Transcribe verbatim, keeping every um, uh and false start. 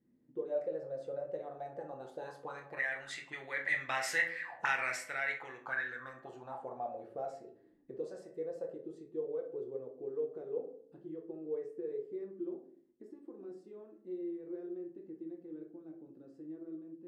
tutorial que les mencioné anteriormente, en donde ustedes pueden crear un sitio web en base a arrastrar y colocar elementos de una forma muy fácil. Entonces, si tienes aquí tu sitio web, pues bueno, colócalo. Aquí yo pongo este de ejemplo. Esta información eh, realmente que tiene que ver con la contraseña realmente